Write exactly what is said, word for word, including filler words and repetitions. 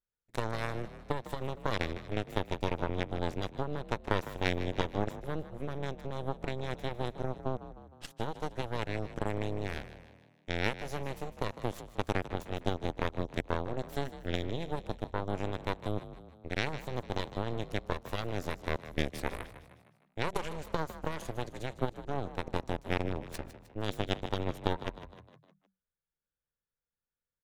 Podzemy парень, лицо которого мне было знакомо как раз своим недовольством в момент моего принятия в группу, что-то говорил про меня. И это заметил кактус, который после долгой прогулки по улице, лениво, как и положено коту, грелся на подоконнике под самый закат вечера. Я даже не стал спрашивать, где кот был, когда тот вернулся. Но судя по тому, что